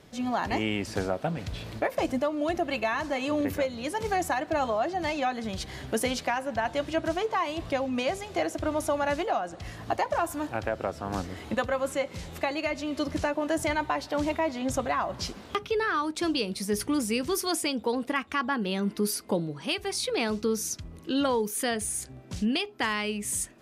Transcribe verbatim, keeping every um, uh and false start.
lá, né? Isso, exatamente. Perfeito, então muito obrigada e um Obrigado. feliz aniversário para a loja, né? E olha, gente, você de casa dá tempo de aproveitar, hein? Porque é o mês inteiro essa promoção maravilhosa. Até a próxima. Até a próxima, Amanda. Então, para você ficar ligadinho em tudo que está acontecendo, a parte tem um recadinho sobre a Alt. Aqui na Alt Ambientes Exclusivos você encontra acabamentos como revestimentos, louças, metais,